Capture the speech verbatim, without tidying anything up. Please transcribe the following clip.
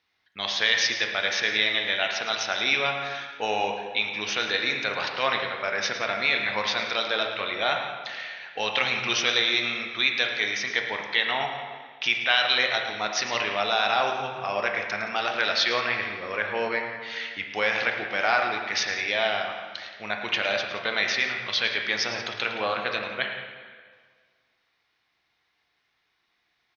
No sé si te parece bien el del Arsenal Saliba o incluso el del Inter Bastoni, que me parece para mí el mejor central de la actualidad. Otros incluso he leído en Twitter que dicen que por qué no quitarle a tu máximo rival a Araujo, ahora que están en malas relaciones y el jugador es joven y puedes recuperarlo y que sería una cucharada de su propia medicina. No sé, ¿qué piensas de estos tres jugadores que te nombré?